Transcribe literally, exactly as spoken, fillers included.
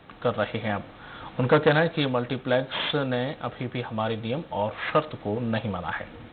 कर रहे हैं। अब उनका कहना है कि मल्टीप्लेक्स ने अभी भी हमारे नियम और शर्त को नहीं माना है।